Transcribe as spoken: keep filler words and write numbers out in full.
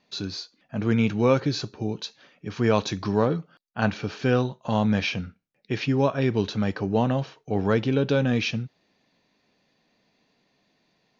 and we need worker support if we are to grow and fulfill our mission. If you are able to make a one-off or regular donation,